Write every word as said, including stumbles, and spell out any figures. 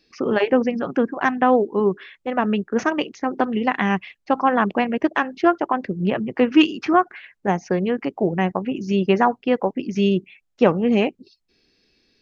sự lấy được dinh dưỡng từ thức ăn đâu. Ừ, nên mà mình cứ xác định trong tâm lý là à cho con làm quen với thức ăn trước, cho con thử nghiệm những cái vị trước, giả sử như cái củ này có vị gì, cái rau kia có vị gì, kiểu như thế.